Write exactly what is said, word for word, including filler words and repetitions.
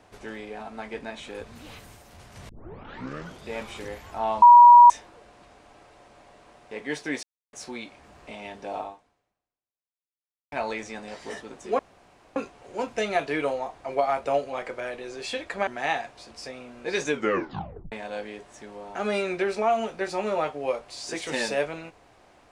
Three, I'm not getting that shit. Damn sure. Um, yeah, Gears three is sweet, and uh, kind of lazy on the uploads with it too. One, one thing I do don't what I don't like about it is it should have come out maps. It seems they just did the out of you to. Uh, I mean, there's only there's only like what six or ten. seven.